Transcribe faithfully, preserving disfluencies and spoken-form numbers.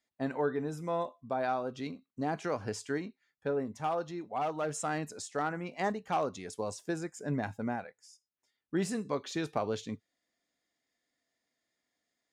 and organismal biology, natural history, paleontology, wildlife science, astronomy, and ecology, as well as physics and mathematics. Recent books she has published include